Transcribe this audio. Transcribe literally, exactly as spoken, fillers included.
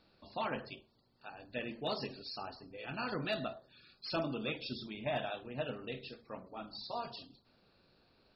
authority uh, that it was exercising there. And I remember some of the lectures we had. Uh, we had a lecture from one sergeant